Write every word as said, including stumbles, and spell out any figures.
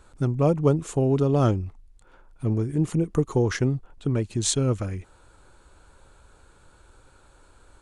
Then Blood went forward alone, and with infinite precaution, to make his survey.